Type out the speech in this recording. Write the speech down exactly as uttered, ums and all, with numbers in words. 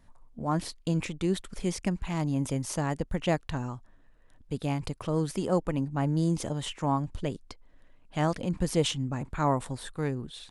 once introduced with his companions inside the projectile, began to close the opening by means of a strong plate, held in position by powerful screws.